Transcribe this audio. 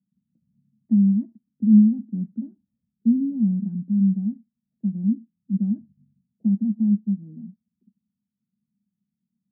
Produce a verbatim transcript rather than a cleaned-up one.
Tallat, primer de porpra, un lleó rampant d'or, segon, d'or, quatre pals de gules.